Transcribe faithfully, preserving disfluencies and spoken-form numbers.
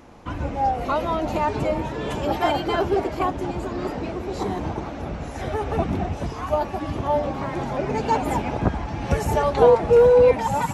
Come on, Captain. Anybody know who the captain is on this beautiful ship? Welcome home. We're so long. We're so